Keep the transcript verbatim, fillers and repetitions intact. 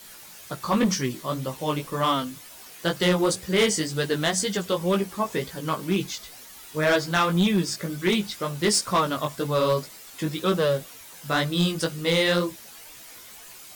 a commentary on the Holy Quran, that there was places where the message of the Holy Prophet had not reached, whereas now news can reach from this corner of the world to the other by means of mail,